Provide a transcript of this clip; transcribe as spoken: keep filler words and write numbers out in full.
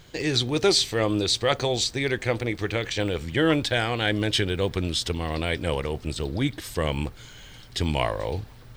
is with us from the Spreckels Theater Company production of Urinetown. I mentioned it opens tomorrow night. No, it opens a week from tomorrow.